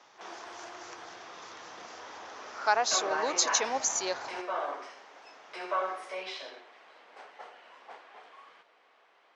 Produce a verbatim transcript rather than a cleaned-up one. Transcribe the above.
Хорошо, лучше, чем у всех.